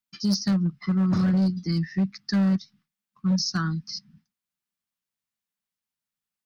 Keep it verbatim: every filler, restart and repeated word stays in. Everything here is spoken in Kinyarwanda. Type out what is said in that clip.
by'isabukuru muri The Victory Concert